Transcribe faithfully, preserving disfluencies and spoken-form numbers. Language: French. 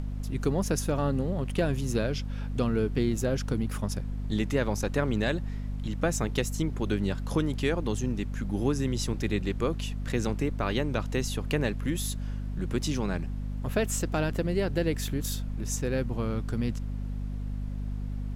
Il commence à se faire un nom, en tout cas un visage, dans le paysage comique français. L'été avant sa terminale, il passe un casting pour devenir chroniqueur dans une des plus grosses émissions télé de l'époque, présentée par Yann Barthès sur Canal plus, Le Petit Journal. En fait, c'est par l'intermédiaire d'Alex Lutz, le célèbre comédien